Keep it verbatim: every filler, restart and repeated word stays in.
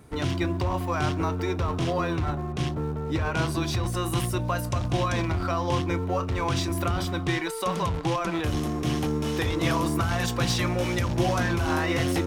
Нет кентов и одна ты довольна. Я разучился засыпать спокойно. Холодный пот, мне очень страшно, пересохло в горле. Ты не узнаешь, почему мне больно, а я тебе